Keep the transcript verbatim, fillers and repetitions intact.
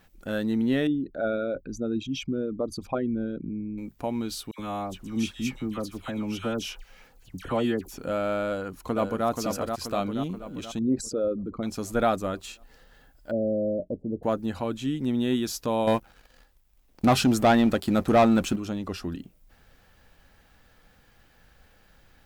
Niemniej e, znaleźliśmy bardzo fajny m, pomysł na, wymyśliliśmy bardzo fajną rzecz, projekt e, w kolaboracji e, z artystami. Jeszcze nie chcę do końca zdradzać, e, o co dokładnie chodzi. Niemniej jest to naszym zdaniem takie naturalne przedłużenie koszuli.